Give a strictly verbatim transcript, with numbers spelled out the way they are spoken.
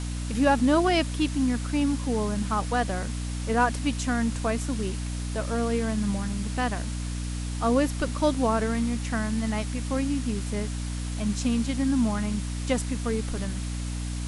If you have no way of keeping your cream cool in hot weather, it ought to be churned twice a week, the earlier in the morning the better. Always put cold water in your churn the night before you use it, and change it in the morning just before you put in